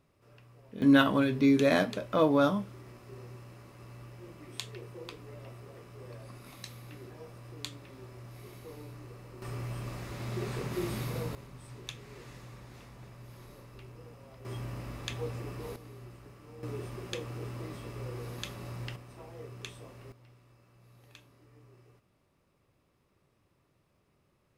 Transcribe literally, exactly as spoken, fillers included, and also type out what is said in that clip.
Did not want to do that, but oh well.